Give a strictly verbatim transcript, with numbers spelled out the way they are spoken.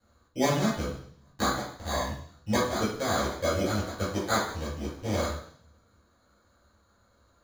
What happened? asked Tom, much surprised by the unexpected action of the affair.